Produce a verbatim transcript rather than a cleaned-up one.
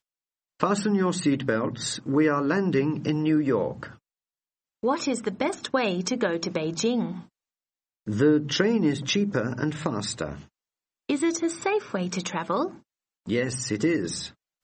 Fasten your seatbelts. We are landing in New York. What is the best way to go to Beijing? The train is cheaper and faster. Is it a safe way to travel? Yes, it is.